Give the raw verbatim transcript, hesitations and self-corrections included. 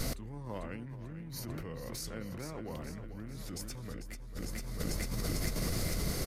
Dry ruins the purse, and that one ruins the stomach. The stomach.